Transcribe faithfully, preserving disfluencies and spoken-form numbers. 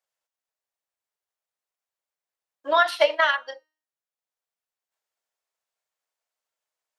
Não achei nada.